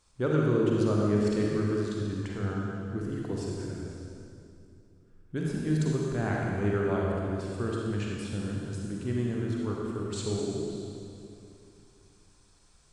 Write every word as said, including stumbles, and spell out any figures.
The other villages on the estate were visited in turn with equal success. Vincent used to look back in later life to his first mission sermon as the beginning of his work for souls.